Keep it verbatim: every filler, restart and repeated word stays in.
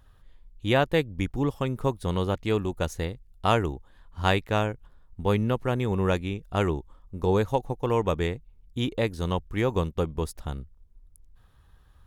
ইয়াত এক বিপুল সংখ্যক জনজাতীয় লোক আছে আৰু হাইকাৰ, বন্যপ্ৰাণী অনুৰাগী আৰু গৱেষকসকলৰ বাবে ই এক জনপ্ৰিয় গন্তব্যস্থান।